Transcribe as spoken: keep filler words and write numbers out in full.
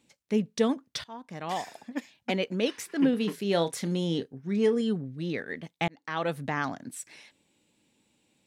They don't talk at all. And it makes the movie feel, to me, really weird and out of balance.